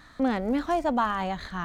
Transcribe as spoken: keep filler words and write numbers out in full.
เหมือนไม่ค่อยสบายอะค่ะ